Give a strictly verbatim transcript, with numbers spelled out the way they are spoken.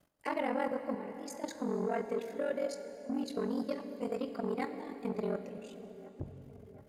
Ha grabado con artistas como Walter Flores, Luis Bonilla, Federico Miranda, entre otros.